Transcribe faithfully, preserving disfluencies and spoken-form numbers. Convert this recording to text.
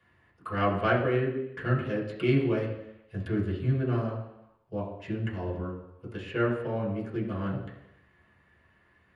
The crowd vibrated, turned heads, gave way, and through the human aisle walked June Tolliver, with the sheriff following meekly behind.